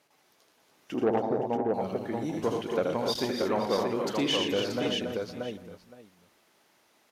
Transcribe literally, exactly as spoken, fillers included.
Tous les renseignements recueillis portent à penser que l'empereur d'Autriche est Asnight.